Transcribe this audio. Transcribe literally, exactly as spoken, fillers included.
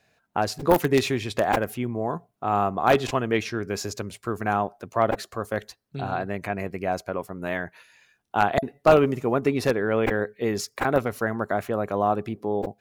Uh, so the goal for this year is just to add a few more. Um, I just want to make sure the system's proven out, the product's perfect, mm-hmm. uh, and then kind of hit the gas pedal from there. Uh, and by the way, Mithika, one thing you said earlier is kind of a framework I feel like a lot of people